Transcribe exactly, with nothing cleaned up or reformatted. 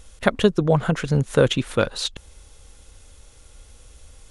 Chapter the one hundred thirty-first.